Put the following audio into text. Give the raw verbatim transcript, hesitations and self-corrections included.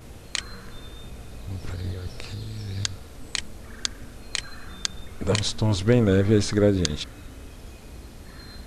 Aqui. Dá uns tons bem leves a esse gradiente.